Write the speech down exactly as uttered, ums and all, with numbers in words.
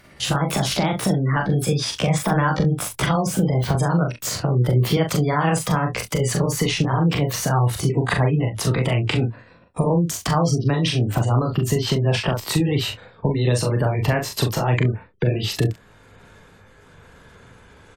Schweizer Städten haben sich gestern Abend Tausende versammelt, um den vierten Jahrestag des russischen Angriffs auf die Ukraine zu gedenken. Rund tausend Menschen versammelten sich in der Stadt Zürich, um ihre Solidarität zu zeigen, berichtet